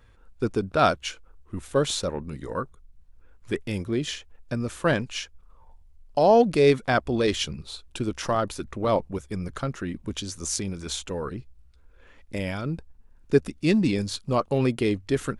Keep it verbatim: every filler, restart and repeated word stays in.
that the Dutch, who first settled New York, the English, and the French all gave appellations to the tribes that dwelt within the country which is the scene of this story, and that the Indians not only gave different